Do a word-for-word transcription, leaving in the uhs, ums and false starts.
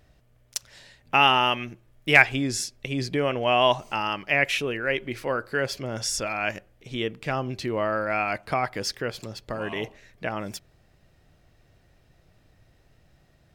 Um, yeah, he's he's doing well. Um, actually, right before Christmas, uh, he had come to our uh, caucus Christmas party wow. down in